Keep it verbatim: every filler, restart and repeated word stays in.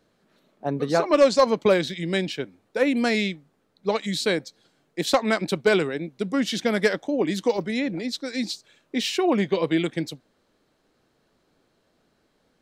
And the some of those other players that you mentioned, they may, like you said, if something happened to Bellerin, Debuchy's going to get a call. He's got to be in. He's, he's, he's surely got to be looking to...